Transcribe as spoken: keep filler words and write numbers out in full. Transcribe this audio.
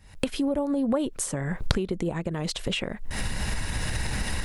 "If you would only wait, sir," pleaded the agonized Fisher.